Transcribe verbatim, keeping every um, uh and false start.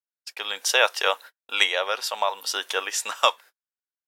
skulle inte säga att jag lever som all musik jag lyssnar